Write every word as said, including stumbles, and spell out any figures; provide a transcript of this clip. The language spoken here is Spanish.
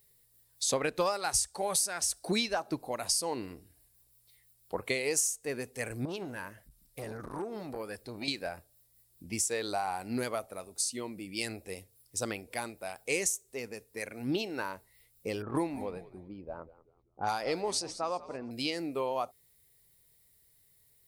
Sobre todas las cosas, cuida tu corazón, porque este determina el rumbo de tu vida, dice la Nueva Traducción Viviente. Esa me encanta. Este determina el rumbo de tu vida. Uh, hemos estado aprendiendo a